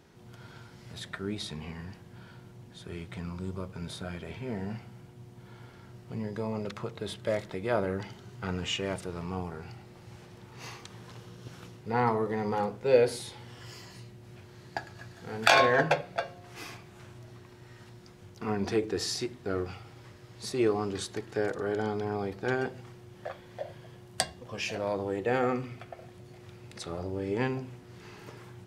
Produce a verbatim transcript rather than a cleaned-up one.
this grease in here so you can lube up inside of here when you're going to put this back together on the shaft of the motor. Now we're going to mount this on here. I'm going to take the, se the seal and just stick that right on there like that. Push it all the way down. It's all the way in.